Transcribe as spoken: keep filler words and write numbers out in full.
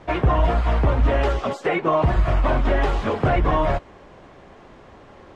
Oh yeah, I'm stable. Oh yeah, no label.